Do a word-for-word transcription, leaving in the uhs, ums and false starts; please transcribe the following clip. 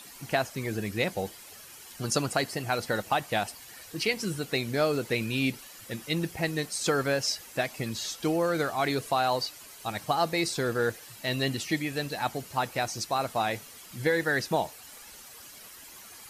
podcasting as an example, when someone types in how to start a podcast, the chances that they know that they need an independent service that can store their audio files on a cloud-based server and then distribute them to Apple Podcasts and Spotify, very, very small.